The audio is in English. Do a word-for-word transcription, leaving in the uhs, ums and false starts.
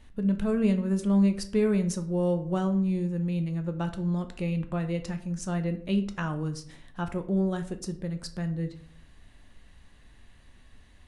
But Napoleon, with his long experience of war, well knew the meaning of a battle not gained by the attacking side in eight hours after all efforts had been expended.